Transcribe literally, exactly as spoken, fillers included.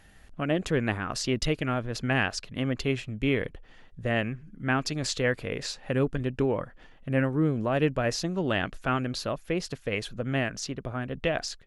On entering the house, he had taken off his mask and imitation beard, then, mounting a staircase, had opened a door, and in a room lighted by a single lamp found himself face to face with a man seated behind a desk.